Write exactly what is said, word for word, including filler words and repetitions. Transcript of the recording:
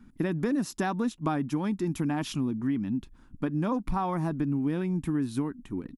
It had been established by joint international agreement, but no power had been willing to resort to it.